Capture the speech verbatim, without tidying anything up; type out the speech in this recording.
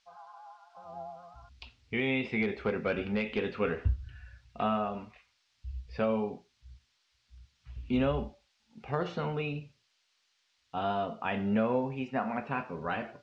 He needs to get a Twitter, buddy. Nick, get a Twitter. Um, so, you know, personally, uh, I know he's not my type of rapper.